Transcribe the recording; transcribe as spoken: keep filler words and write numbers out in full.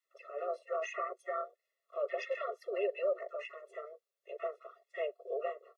调料需要刷浆，呃，它车上的醋也没有买到刷浆，没办法，在国外嘛，